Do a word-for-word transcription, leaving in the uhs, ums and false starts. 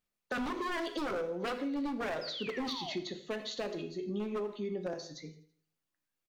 Olivier Ihl regularly works with the Institute of French Studies at New York University.